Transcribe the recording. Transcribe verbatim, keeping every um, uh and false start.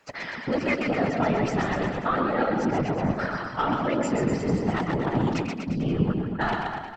With your videos by your side on your own schedule, um, brings us that light to you. Uh,